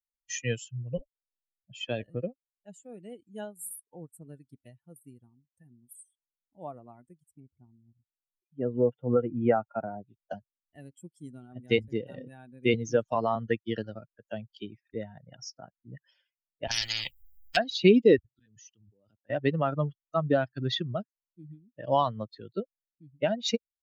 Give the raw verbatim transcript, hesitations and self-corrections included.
düşünüyorsun bunu aşağı Eee, yukarı? ya, şöyle, yaz ortaları gibi, haziran, temmuz o aralarda gitmeyi planlıyorum. Yaz ortaları iyi akar ha cidden. Evet, çok iyi dönem De de gerçekten bir yerlere denize gitmek için. falan da girilir hakikaten keyifli yani yaz tatili. Yani ben şeyi de duymuştum bu arada ya benim Arnavutluk'tan bir arkadaşım var. Hı hı. E, o anlatıyordu. Hı hı. Yani şey